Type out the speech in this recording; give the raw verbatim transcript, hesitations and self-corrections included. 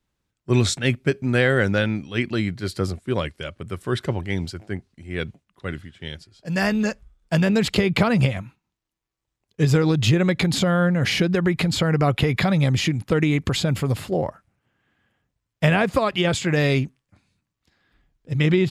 little snake bitten there, and then lately it just doesn't feel like that. But the first couple games, I think he had quite a few chances. And then, and then there's Cade Cunningham. Is there legitimate concern, or should there be concern about Cade Cunningham shooting thirty-eight percent from the floor? And I thought yesterday, and maybe it's